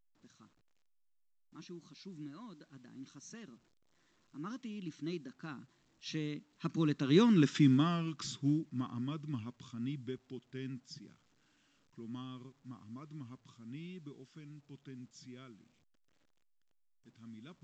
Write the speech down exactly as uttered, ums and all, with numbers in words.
מהפכה. משהו חשוב מאוד עדיין חסר. אמרתי לפני דקה שהפרולטריון לפי מרקס הוא מעמד מהפכני בפוטנציה. כלומר, מעמד מהפכני באופן פוטנציאלי. את המילה